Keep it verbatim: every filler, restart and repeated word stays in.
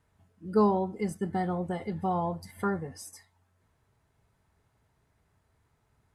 Gold is the metal that evolved furthest.